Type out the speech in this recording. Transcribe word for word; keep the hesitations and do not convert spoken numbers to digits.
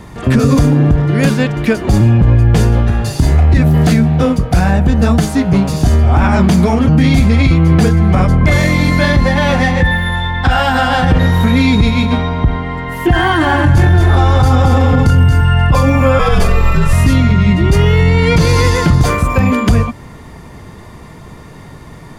Cool, is it cool? If you arrive and don't see me, I'm gonna be with my baby. I'm free. Fly all over the sea.